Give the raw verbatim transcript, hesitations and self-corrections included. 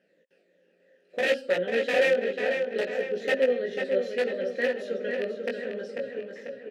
Correspon a una gestió de l'execució de la legislació de l'Estat sobre productes farmacèutics.